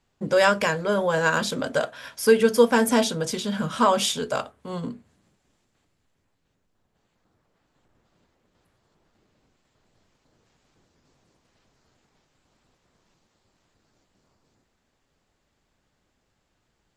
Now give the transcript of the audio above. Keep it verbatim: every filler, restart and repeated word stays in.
你都要赶论文啊什么的，所以就做饭菜什么其实很耗时的。嗯。